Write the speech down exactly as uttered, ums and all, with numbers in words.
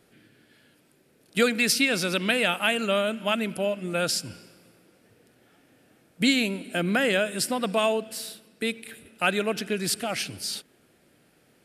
During these years as a mayor, I learned one important lesson. Being a mayor is not about big ideological discussions.